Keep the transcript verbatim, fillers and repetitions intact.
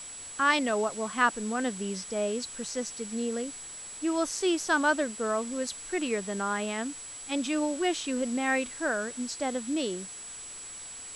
I know what will happen one of these days, persisted Neely. You will see some other girl who is prettier than I am, and you will wish you had married her instead of me.